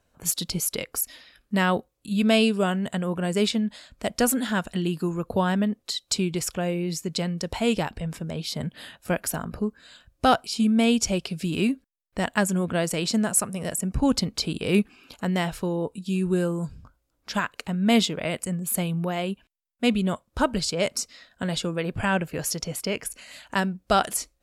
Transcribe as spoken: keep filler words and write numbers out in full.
the statistics. Now, you may run an organisation that doesn't have a legal requirement to disclose the gender pay gap information, for example, but you may take a view that as an organisation that's something that's important to you, and therefore you will track and measure it in the same way. Maybe not publish it unless you're really proud of your statistics, um, but